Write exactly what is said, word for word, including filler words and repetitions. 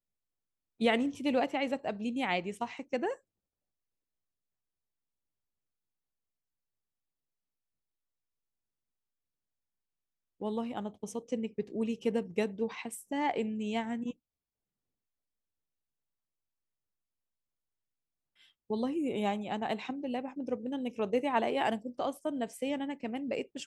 يعني انت دلوقتي عايزة تقابليني عادي صح كده؟ والله انا اتبسطت انك بتقولي كده بجد، وحاسة ان يعني والله يعني انا الحمد لله بحمد ربنا انك رديتي عليا. انا كنت اصلا نفسيا انا كمان بقيت مش